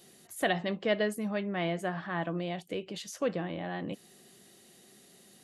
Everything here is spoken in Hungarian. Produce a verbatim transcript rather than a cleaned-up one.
Szeretném kérdezni, hogy mely ez a három érték, és ez hogyan jelenik?